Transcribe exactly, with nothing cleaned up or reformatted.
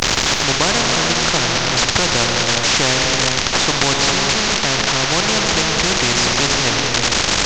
Mubarak Ali Khan, his brother, shared supports singing and harmonium playing duties with him.